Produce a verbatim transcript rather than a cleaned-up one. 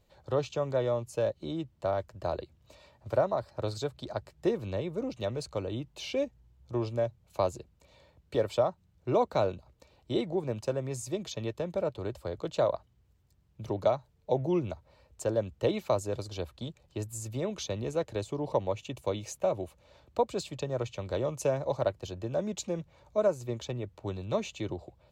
rozciągające i tak dalej. W ramach rozgrzewki aktywnej wyróżniamy z kolei trzy różne fazy. Pierwsza, lokalna. Jej głównym celem jest zwiększenie temperatury Twojego ciała. Druga, ogólna. Celem tej fazy rozgrzewki jest zwiększenie zakresu ruchomości Twoich stawów poprzez ćwiczenia rozciągające o charakterze dynamicznym oraz zwiększenie płynności ruchu